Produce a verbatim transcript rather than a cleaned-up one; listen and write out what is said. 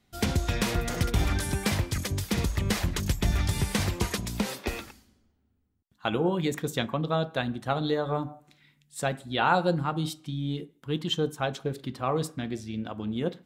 Hallo, hier ist Christian Konrad, dein Gitarrenlehrer. Seit Jahren habe ich die britische Zeitschrift Guitarist Magazine abonniert